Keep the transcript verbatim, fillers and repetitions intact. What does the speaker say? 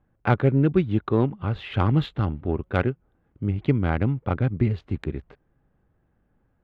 اگر نہٕ بہٕ یہِ کٲم از شامس تام پوٗرٕ کرٕ، مےٚ ہیکہِ میڈم پگاہ بے عزتی کٔرِتھ۔